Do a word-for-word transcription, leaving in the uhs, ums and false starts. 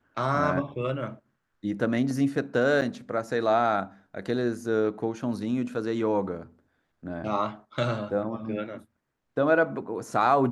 Ah, né? bacana. E também desinfetante para, sei lá, aqueles uh, colchãozinho de fazer yoga, né? Ah, Então, bacana. então era sal,